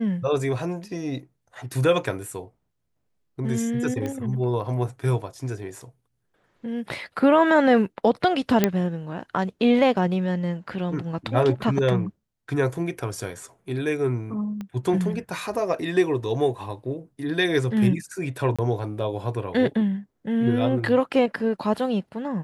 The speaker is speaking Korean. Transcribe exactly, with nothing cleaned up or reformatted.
응. 나도 지금 한지 한 두 달밖에 안 됐어. 근데 진짜 재밌어. 음, 한번 한번 배워봐. 진짜 재밌어. 음, 그러면은 어떤 기타를 배우는 거야? 아니, 일렉 아니면은 그런 음, 뭔가 나는 통기타 같은 그냥 거? 그냥 통기타로 시작했어. 일렉은 어, 보통 응, 통기타 하다가 일렉으로 넘어가고 일렉에서 응, 베이스 기타로 넘어간다고 응, 하더라고. 응. 근데 음, 나는 그렇게 그 과정이 있구나.